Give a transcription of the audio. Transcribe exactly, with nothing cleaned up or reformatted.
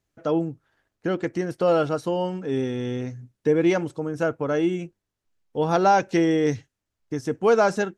aún. Creo que tienes toda la razón. Eh, deberíamos comenzar por ahí. Ojalá que, que se pueda hacer